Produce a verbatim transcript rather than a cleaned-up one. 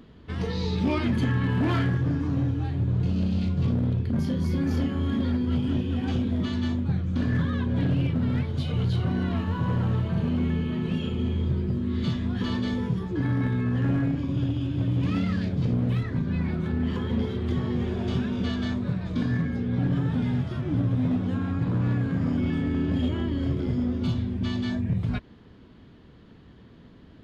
One, two, one. Consistency, what I need. Treat you right. I never